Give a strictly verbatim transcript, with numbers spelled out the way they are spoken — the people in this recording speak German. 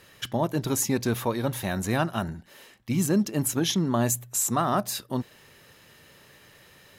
Sportinteressierte vor ihren Fernsehern an. Die sind inzwischen meist smart und